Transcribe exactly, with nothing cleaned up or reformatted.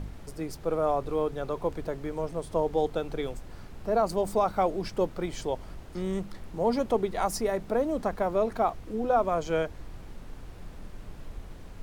z prvého a druhého dňa dokopy, tak by možno z toho bol ten triumf. Teraz vo Flachau už to prišlo. Mm, môže to byť asi aj pre ňu taká veľká úľava, že